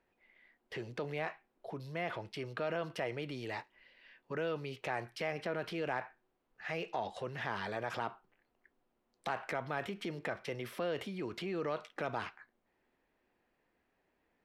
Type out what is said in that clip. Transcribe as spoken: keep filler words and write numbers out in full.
ถึงตรงเนี้ยคุณแม่ของจิมก็เริ่มใจไม่ดีแล้วเริ่มมีการแจ้งเจ้าหน้าที่รัฐให้ออกค้นหาแล้วนะครับตัดกลับมาที่จิมกับเจนนิเฟอร์ที่อยู่ที่รถกระบะ